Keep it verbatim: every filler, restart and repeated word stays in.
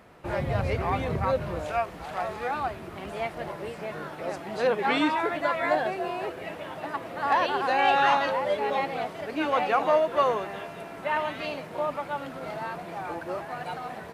Look at the breeze picking up love. Look at you want jumbo or boat? That one's in the scorebook.